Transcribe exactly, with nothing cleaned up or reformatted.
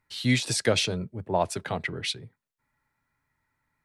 Huge discussion with lots of controversy.